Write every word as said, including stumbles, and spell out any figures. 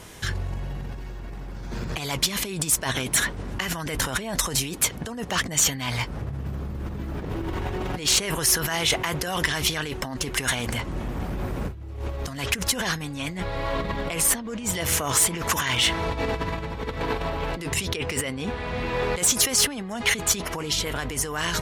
Elle a bien failli disparaître avant d'être réintroduite dans le parc national. Les chèvres sauvages adorent gravir les pentes les plus raides. Dans la culture arménienne, elles symbolisent la force et le courage. Depuis quelques années, la situation est moins critique pour les chèvres à Bézoar